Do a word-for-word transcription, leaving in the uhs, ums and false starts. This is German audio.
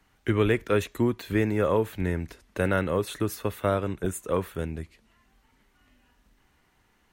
Überlegt euch gut, wen ihr aufnehmt, denn ein Ausschlussverfahren ist aufwendig.